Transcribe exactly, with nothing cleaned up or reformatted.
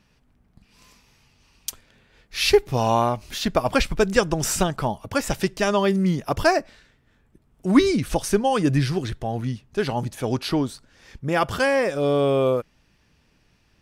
Je sais pas, je sais pas. Après, je peux pas te dire dans cinq ans. Après, ça fait qu'un an et demi. Après, oui, forcément, il y a des jours où j'ai pas envie. Tu sais, j'ai envie de faire autre chose. Mais après, euh...